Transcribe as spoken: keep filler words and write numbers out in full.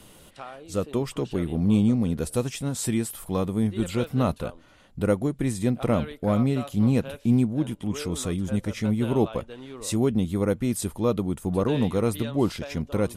За то, что, по его мнению, мы недостаточно средств вкладываем в бюджет НАТО. Дорогой президент Трамп, у Америки нет и не будет лучшего союзника, чем Европа. Сегодня европейцы вкладывают в оборону гораздо больше, чем тратят